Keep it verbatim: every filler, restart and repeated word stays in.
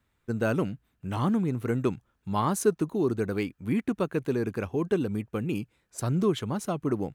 இருந்தாலும் நானும் என் ஃப்ரெண்டும் மாசத்துக்கு ஒரு தடவை வீட்டு பக்கத்துல இருக்கிற ஹோட்டல்ல மீட் பண்ணி சந்தோஷமா சாப்பிடுவோம்.